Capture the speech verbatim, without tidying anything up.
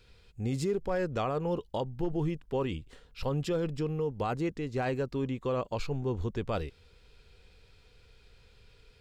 নিজের পায়ে দাঁড়ানোর অব্যবহিত পরই সঞ্চয়ের জন্য বাজেটে জায়গা তৈরি করা অসম্ভব হতে পারে।